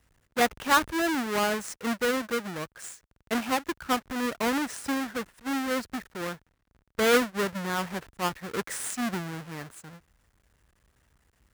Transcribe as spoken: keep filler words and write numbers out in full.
Yet Catherine was in very good looks, and had the company only seen her three years before, they would now have thought her exceedingly handsome.